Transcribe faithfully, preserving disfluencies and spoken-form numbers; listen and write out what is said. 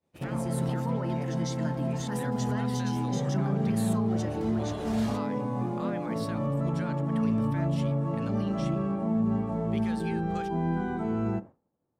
Francisco voa entre os desfiladeiros. Passamos vários dias jogando pessoas de aviões. I, I myself will judge between the fat sheep and the lean sheep. Because you push...